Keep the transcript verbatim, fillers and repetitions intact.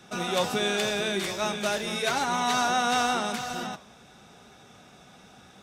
یا پیغمبریم